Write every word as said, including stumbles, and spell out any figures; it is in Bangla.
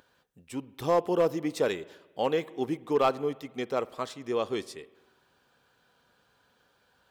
যুদ্ধাপরাধী বিচারে অনেক অভিজ্ঞ রাজনৈতিক নেতার ফাঁসি দেওয়া হয়েছে।